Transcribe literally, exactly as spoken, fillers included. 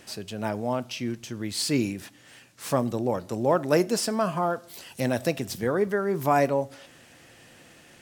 And I want you to receive from the Lord. The Lord laid this in my heart, and I think it's very, very vital